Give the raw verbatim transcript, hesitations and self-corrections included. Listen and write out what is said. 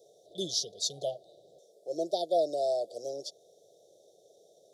历史的新高。我们大概呢，可能